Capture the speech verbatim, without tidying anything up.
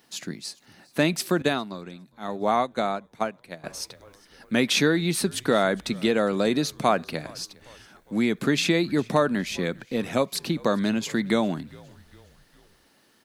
Streets. Thanks for downloading our Wild God podcast. Make sure you subscribe to get our latest podcast. We appreciate your partnership. It helps keep our ministry going.